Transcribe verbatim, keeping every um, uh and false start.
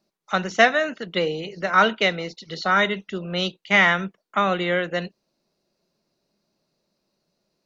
On the seventh day, the alchemist decided to make camp earlier than